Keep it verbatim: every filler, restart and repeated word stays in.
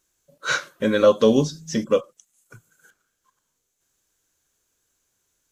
En el autobús, sin pro-